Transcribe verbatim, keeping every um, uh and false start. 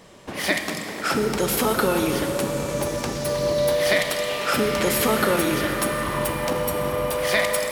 Who the fuck are you? Who the fuck are you?